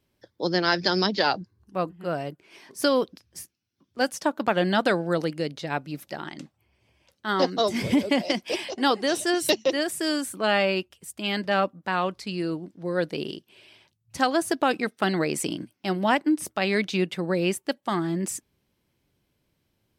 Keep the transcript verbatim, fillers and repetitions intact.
well, then I've done my job. Well, good. So let's talk about another really good job you've done. Um, oh, boy, okay. No, this is this is like stand up, bow to you worthy. Tell us about your fundraising and what inspired you to raise the funds